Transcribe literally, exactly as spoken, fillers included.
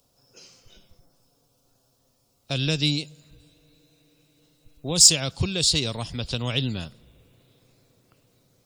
الذي وسع كل شيء رحمة وعلما،